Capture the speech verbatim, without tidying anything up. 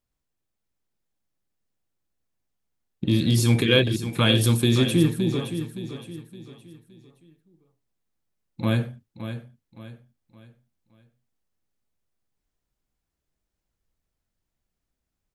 Ils, ils ont quel âge? Ils ont, enfin, ils ont fait des études et tout, ou pas? Ouais, ouais, ouais, ouais, ouais.